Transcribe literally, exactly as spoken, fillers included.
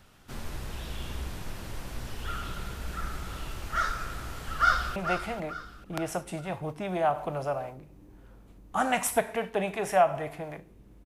देखेंगे ये सब चीजें होती हुई आपको नजर आएंगी, अनएक्सपेक्टेड तरीके से आप देखेंगे